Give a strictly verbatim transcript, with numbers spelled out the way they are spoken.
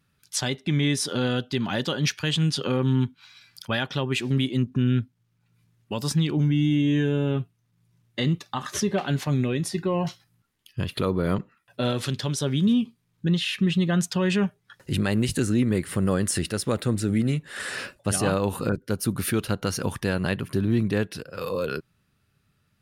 zeitgemäß äh, dem Alter entsprechend. Ähm, war ja, glaube ich, irgendwie in den, war das nie irgendwie äh, End achtziger, Anfang neunziger? Ja, ich glaube, ja. Äh, von Tom Savini, wenn ich mich nicht ganz täusche. Ich meine nicht das Remake von neunzig, das war Tom Savini, was ja, ja auch äh, dazu geführt hat, dass auch der Night of the Living Dead äh,